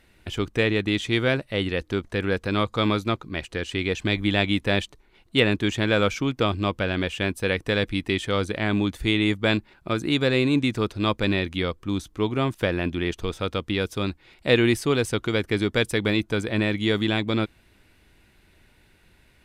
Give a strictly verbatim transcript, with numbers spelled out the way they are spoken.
Sok terjedésével egyre több területen alkalmaznak mesterséges megvilágítást. Jelentősen lelassult a napelemes rendszerek telepítése az elmúlt fél évben, az év elején indított Napenergia Plus program fellendülést hozhat a piacon. Erről is szó lesz a következő percekben itt az Energiavilágban.